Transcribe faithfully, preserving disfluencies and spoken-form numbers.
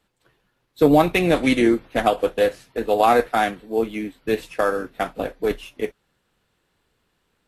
So one thing that we do to help with this is a lot of times we'll use this charter template, which if